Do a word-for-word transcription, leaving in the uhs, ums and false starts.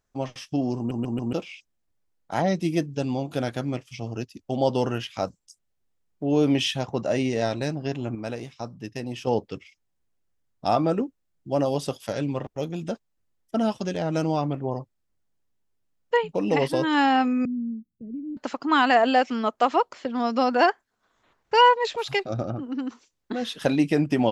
مشهور من من من عادي جدا ممكن اكمل في شهرتي وما اضرش حد، ومش هاخد اي اعلان غير لما الاقي حد تاني شاطر عمله وانا واثق في علم الراجل ده، فانا هاخد الاعلان واعمل وراه طيب بكل بساطة. احنا م، تقريبا اتفقنا على ألا نتفق في الموضوع ده، فمش مشكلة. ماشي، خليك انت